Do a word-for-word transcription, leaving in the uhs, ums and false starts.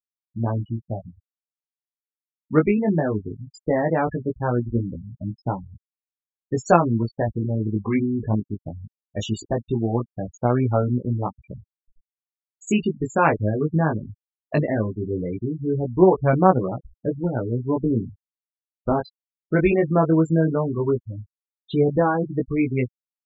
ninety-seven. Rowena Melville stared out of the carriage window and sighed. The sun was setting over the green countryside as she sped towards her Surrey home in Lupton. Seated beside her was Nanny, an elderly lady who had brought her mother up as well as Rowena. But Rowena's mother was no longer with her. She had died the previous